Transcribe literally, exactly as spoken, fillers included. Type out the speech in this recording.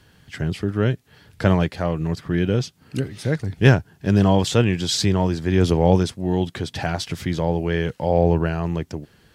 transferred, right? Kind of like how North Korea does. Yeah, exactly. Yeah, and then all of a sudden you're just seeing all these videos of all this world catastrophes all the way all around, like the